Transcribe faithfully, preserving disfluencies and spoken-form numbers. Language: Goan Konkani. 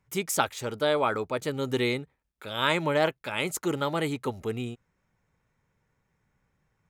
अर्थीक साक्षरताय वाडोवपाचे नदरेन कांय म्हळ्यार कांयच करना मरे ही कंपनी.